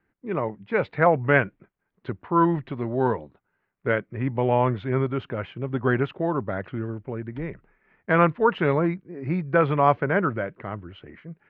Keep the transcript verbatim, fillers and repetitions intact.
you know, just hell-bent to prove to the world that he belongs in the discussion of the greatest quarterbacks who ever played the game. And unfortunately, he doesn't often enter that conversation.